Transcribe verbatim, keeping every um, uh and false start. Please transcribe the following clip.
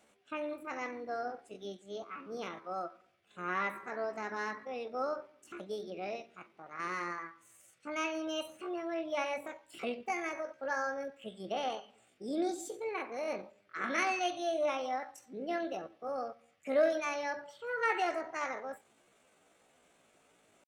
한 사람도 죽이지 아니하고 다 사로잡아 끌고 자기 길을 갔더라. 하나님의 사명을 위하여서 결단하고 돌아오는 그 길에 이미 시글락은 아말렉에 의하여 점령되었고 그로 인하여 폐허가 되어졌다라고